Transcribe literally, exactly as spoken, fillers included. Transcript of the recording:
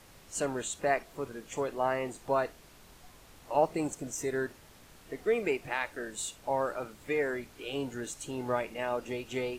some respect for the Detroit Lions, but all things considered, the Green Bay Packers are a very dangerous team right now, J J.